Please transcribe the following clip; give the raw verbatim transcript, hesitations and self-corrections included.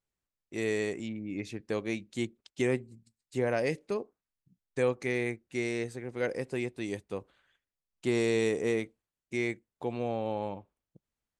eh, y decirte, ok, que quiero llegar a esto, tengo que, que sacrificar esto y esto y esto. Que, eh, que como